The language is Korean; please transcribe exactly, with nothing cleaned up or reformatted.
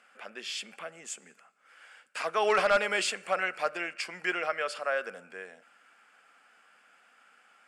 반드시 심판이 있습니다. 다가올 하나님의 심판을 받을 준비를 하며 살아야 되는데